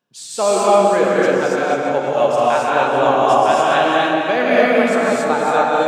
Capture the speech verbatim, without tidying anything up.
So unreal to have a podcast at that last, and very, very impressive.